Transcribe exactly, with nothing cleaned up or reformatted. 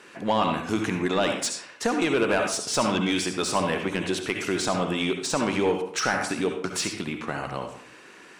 one who can relate. Tell me a bit about some of the music that's on there, if we can just pick through some of the some of your tracks that you're particularly proud of.